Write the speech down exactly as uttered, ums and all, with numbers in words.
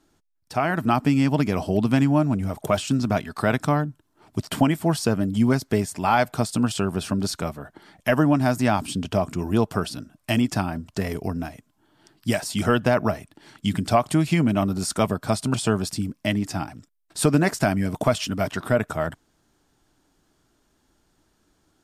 Tired of not being able to get a hold of anyone when you have questions about your credit card? With twenty-four seven U S-based live customer service from Discover, everyone has the option to talk to a real person, anytime, day or night. Yes, you heard that right. You can talk to a human on the Discover customer service team anytime. So the next time you have a question about your credit card,